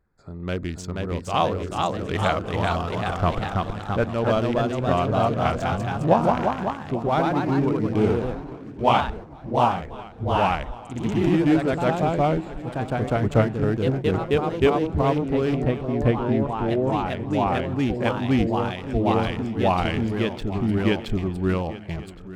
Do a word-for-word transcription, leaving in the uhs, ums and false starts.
And maybe some maybe real dollars they have, they have, they have, company, company, company, that nobody has thought about asking. Why? Why? Why? So why do you do what you do? Why? Why? Why? If you do that exercise, which I encourage you, it will probably take you four, at least, at least, why, why, why, to get to the real answer.